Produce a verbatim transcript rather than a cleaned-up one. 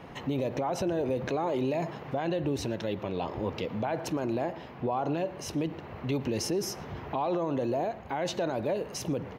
நீங்கள் கிளாசனை வைக்கலாம், இல்லை வேண்டர் டூசனை ட்ரை பண்ணலாம். Okay, பேட்ஸ்மேனில் Warner, Smith, டியூப்ளெசிஸ். ஆல்ரவுண்டரில் ஆஷ்டன் அகர், ஸ்மித்.